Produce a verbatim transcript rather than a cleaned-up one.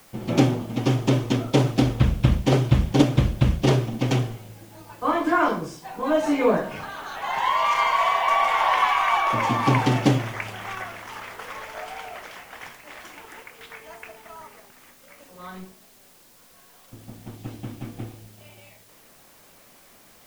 On drums, Melissa York.